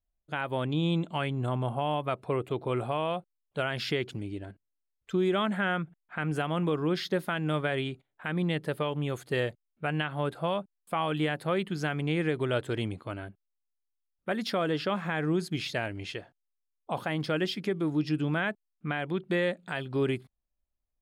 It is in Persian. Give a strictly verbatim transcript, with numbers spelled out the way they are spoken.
قوانین، آیین‌نامه‌ها و پروتکل‌ها دارن شکل می‌گیرن. تو ایران هم همزمان با رشد فناوری همین اتفاق میفته و نهادها فعالیت‌هایی تو زمینه رگولاتوری می‌کنن. ولی چالش‌ها هر روز بیشتر میشه. آخرین چالشی که به وجود اومد مربوط به الگوریتم